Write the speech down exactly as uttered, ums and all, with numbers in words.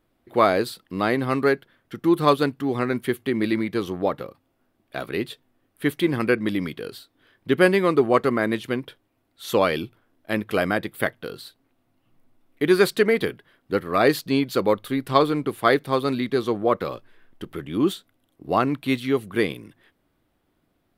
requires nine hundred to two thousand two hundred fifty millimeters of water, average fifteen hundred millimeters, depending on the water management, soil, and climatic factors. It is estimated that rice needs about three thousand to five thousand liters of water to produce one kilogram of grain.